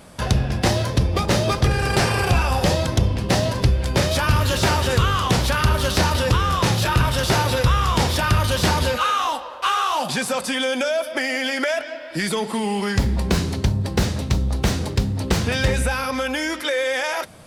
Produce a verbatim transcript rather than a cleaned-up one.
J'ai sorti le neuf millimètres, ils ont couru. Les armes nucléaires